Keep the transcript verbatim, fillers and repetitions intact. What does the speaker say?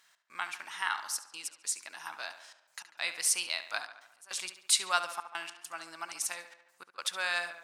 management house. He's obviously going to have a kind of oversee it, but it's actually two other fund managers running the money. So we've got to a